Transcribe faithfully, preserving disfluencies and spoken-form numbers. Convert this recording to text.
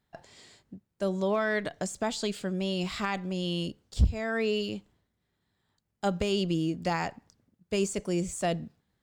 the Lord, especially for me, had me carry a baby that basically said,